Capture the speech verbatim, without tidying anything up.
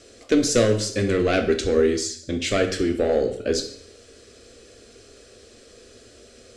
themselves in their laboratories and try to evolve as